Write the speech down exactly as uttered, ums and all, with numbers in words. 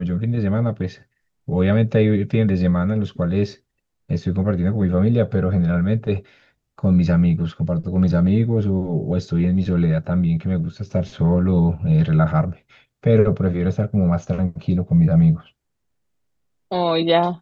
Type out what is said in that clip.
yo fin de semana, pues obviamente hay fines de semana en los cuales estoy compartiendo con mi familia, pero generalmente con mis amigos, comparto con mis amigos o, o estoy en mi soledad también, que me gusta estar solo, eh, relajarme, pero prefiero estar como más tranquilo con mis amigos. Oh, ya.